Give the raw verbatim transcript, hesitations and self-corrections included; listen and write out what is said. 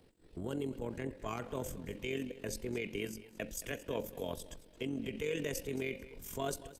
One important part of detailed estimate is abstract of cost. In detailed estimate, first